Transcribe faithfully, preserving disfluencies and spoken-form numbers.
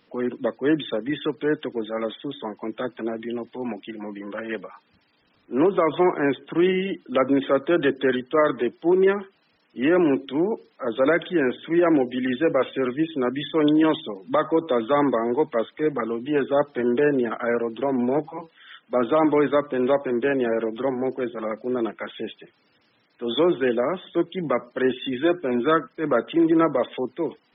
bakoyebisa biso pe tokozala sous en contact na bino po mokili mobimba yeba. Nous avons instruit l'administrateur des territoires de Punia ye mutu azalaki instruit à mobiliser ba service na biso nyonso bakota Zambango parce que balobi eza pembeni ya aérodrome moko bazambo eza penza pembeni ya aérodrome moko ezala kuna na Kasese. Tozozela soki ba préciser penza pe batindi na ba photo